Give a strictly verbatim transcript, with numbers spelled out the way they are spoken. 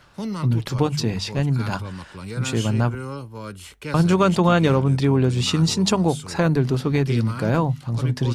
오늘 두 번째 시간입니다. 잠시 만나. 한 주간 동안 여러분들이 올려주신 신청곡 사연들도 소개해드리니까요. 방송 들으시면